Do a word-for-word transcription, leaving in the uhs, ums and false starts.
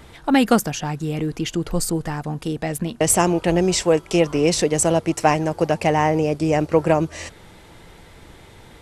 amely gazdasági erőt is tud hosszú távon képezni. Számunkra nem is volt kérdés, hogy az alapítványnak oda kell állni egy ilyen program